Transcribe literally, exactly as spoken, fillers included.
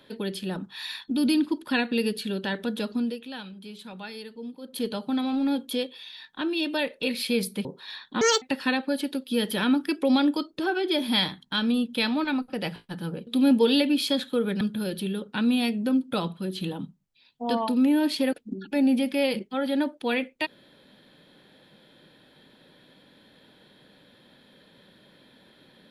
করেছিলাম। দুদিন খুব খারাপ লেগেছিল। তারপর যখন দেখলাম যে সবাই এরকম করছে, তখন আমার মনে হচ্ছে আমি এবার এর শেষ দেখব। আমার একটা খারাপ হয়েছে তো কি আছে, আমাকে প্রমাণ করতে হবে যে হ্যাঁ আমি কেমন, আমাকে দেখাতে হবে। তুমি বললে বিশ্বাস করবে না, হয়েছিল আমি একদম টপ হয়েছিলাম। তো ও, তুমিও সেরকম ভাবে নিজেকে ধরো যেন পরেরটা